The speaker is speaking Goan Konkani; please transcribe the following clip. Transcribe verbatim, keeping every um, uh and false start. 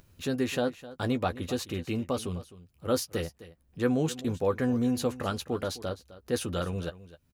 देशांत आनी बाकीच्या स्टेटींतपासून रस्ते, जे most important means of transport आसतात, ते सुदारूंक जाय.